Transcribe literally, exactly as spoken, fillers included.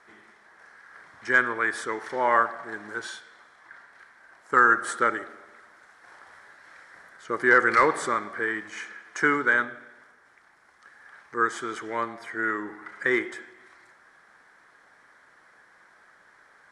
generally so far in this third study. So if you have your notes on page two then, verses one through eight.